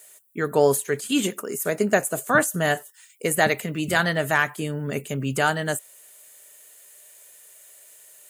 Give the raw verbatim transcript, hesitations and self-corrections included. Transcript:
your goals strategically. So I think that's the first myth, is that it can be done in a vacuum. It can be done in a